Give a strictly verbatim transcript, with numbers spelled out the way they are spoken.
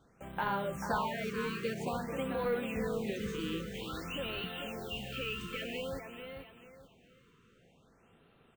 Outside we get something more unity.